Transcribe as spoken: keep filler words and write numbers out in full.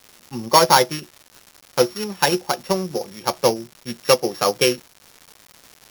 唔該快啲，頭先喺葵涌和宜合道跌咗部手機。